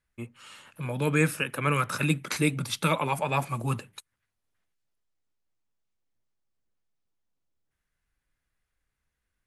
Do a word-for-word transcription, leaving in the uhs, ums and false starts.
الموضوع بيفرق كمان، وهتخليك بتلاقيك بتشتغل اضعاف اضعاف مجهودك.